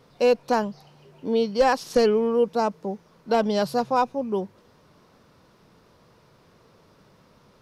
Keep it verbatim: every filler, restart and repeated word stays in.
etang media selulu tapo da minha safafudo